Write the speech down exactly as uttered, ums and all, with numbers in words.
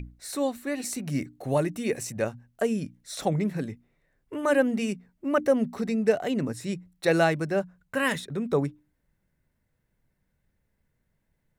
Software ꯑꯁꯤꯒꯤ quality ꯑꯁꯤꯗ ꯑꯩ ꯁꯥꯎꯅꯤꯡꯍꯜꯂꯤ ꯃꯔꯝꯗꯤ ꯃꯇꯝ ꯈꯨꯗꯤꯡꯗ ꯑꯩꯅ ꯃꯁꯤ ꯆꯂꯥꯏꯕꯗ ꯀ꯭ꯔꯥꯁ ꯑꯗꯨꯝ ꯇꯧꯏ꯫